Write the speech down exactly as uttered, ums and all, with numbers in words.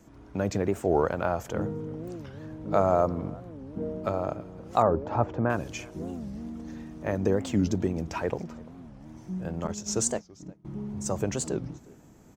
nineteen eighty-four and after, um, uh, are tough to manage. And they're accused of being entitled and narcissistic, self-interested.